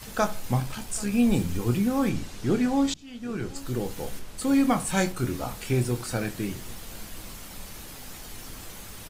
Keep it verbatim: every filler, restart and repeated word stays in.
かまた次により良いより美味しい料理を作ろうと、そういうまあサイクルが継続されていて、